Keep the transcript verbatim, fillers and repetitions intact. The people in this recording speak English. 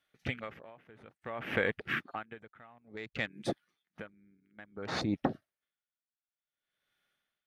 Accepting of office of prophet under the crown vacants the member's seat.